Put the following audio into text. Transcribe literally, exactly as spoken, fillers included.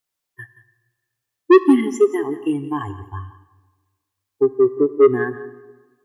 Mikähän sitä oikein vaivaa? Puhu tukuna.